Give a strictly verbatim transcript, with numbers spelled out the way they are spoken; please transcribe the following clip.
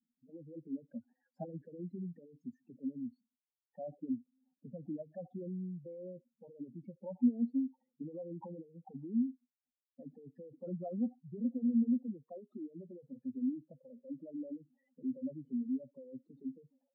Vamos a ver el piloto. O sea, la diferencia de intereses que tenemos cada quien. Entonces, al final, cada quien ve por beneficio propio eso y no lo ven como algo común. Entonces, por ejemplo, algo, yo recuerdo menos cuando estaba estudiando como profesionista, por ejemplo, al menos en temas de ingeniería, todo esto, siempre